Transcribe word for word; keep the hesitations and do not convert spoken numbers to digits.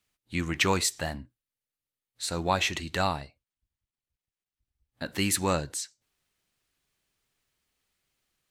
You rejoiced then, so why should he die? At these words,